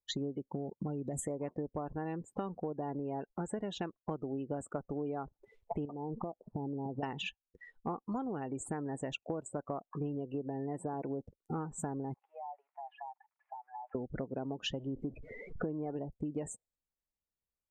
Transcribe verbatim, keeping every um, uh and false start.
Kovács Ildikó, mai beszélgető partnerem Stankó Dániel, az er es em adóigazgatója. Témánk a számlázás. A manuális számlázás korszaka lényegében lezárult, a számlák kiállítását számlázó programok segítik. Könnyebb lett így a